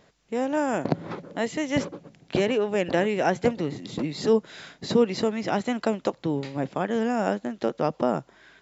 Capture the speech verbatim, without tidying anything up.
ya lah I say just get it over and done with ask them to so so this one means ask them come talk to my father lah ask them talk to Appa